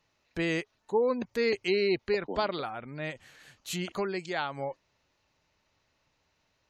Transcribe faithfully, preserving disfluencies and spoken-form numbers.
Conte, e per Conte. parlarne ci colleghiamo